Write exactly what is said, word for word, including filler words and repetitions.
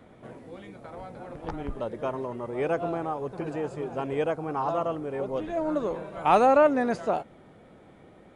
మీరు ఇప్పుడు అధికారంలో ఉన్నారు, ఏ రకమైన ఒత్తిడి చేసి దాన్ని ఏ రకమైన ఆధారాలు మీరు ఇవ్వబోతున్నారు? ఉండదు, ఆధారాలు నేను ఇస్తా.